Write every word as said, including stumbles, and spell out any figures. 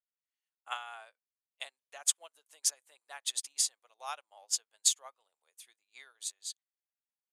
Uh, and that's one of the things I think not just eSIM, but a lot of malls have been struggling with through the years is